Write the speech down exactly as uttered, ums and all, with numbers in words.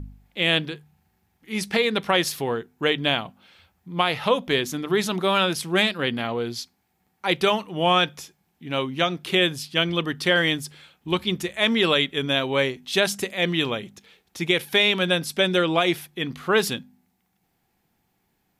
And he's paying the price for it right now. My hope is, and the reason I'm going on this rant right now is, I don't want, you know, young kids, young libertarians looking to emulate in that way, just to emulate, to get fame and then spend their life in prison.